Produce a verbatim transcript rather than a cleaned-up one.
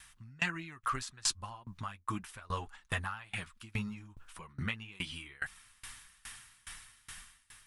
merrier Christmas, Bob, my good fellow, than I have given you for many a year.